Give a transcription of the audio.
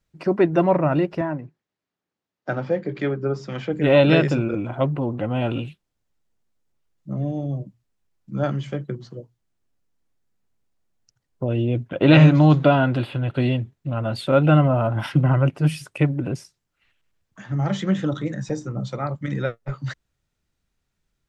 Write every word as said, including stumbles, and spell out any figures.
كيوبيد ده مر عليك يعني؟ انا فاكر كيوبيد ده بس مش فاكر يا الكوبلاي آلهة ايه صدق. الحب والجمال. اه، لا مش فاكر بصراحة. طيب إله الموت ماشي. بقى عند الفينيقيين، أنا السؤال ده أنا ما, ما عملتوش سكيب لسه. انا ما اعرفش مين الفينيقيين اساسا عشان اعرف مين الههم.